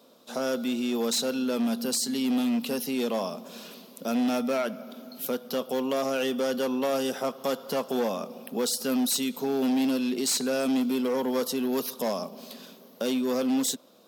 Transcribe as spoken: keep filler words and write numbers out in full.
وأصحابه وسلم تسليما كثيرا. أما بعد، فاتقوا الله عباد الله حق التقوى، واستمسكوا من الإسلام بالعروة الوثقى. أيها المسلمون،